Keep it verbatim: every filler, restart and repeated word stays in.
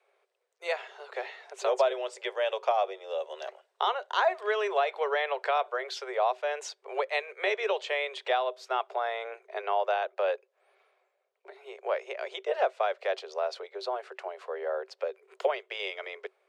Yeah, okay. That Nobody good. wants to give Randall Cobb any love on that one. Honest, I really like what Randall Cobb brings to the offense, and maybe it'll change. Gallup's not playing and all that, but he, what, he, he did have five catches last week. It was only for twenty-four yards, but point being, I mean, but